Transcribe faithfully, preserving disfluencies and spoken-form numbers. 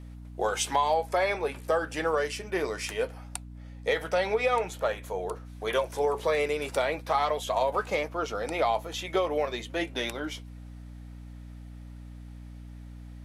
We're a small family, third generation dealership. Everything we own's paid for. We don't floor plan anything. Titles to all of our campers are in the office. You go to one of these big dealers,